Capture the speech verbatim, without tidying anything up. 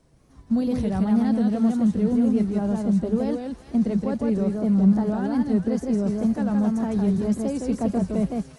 Muy ligera. Mañana tendremos entre uno y diez grados en Teruel, entre cuatro y doce en Montalbán, entre tres y doce en Calamocha y entre seis y catorce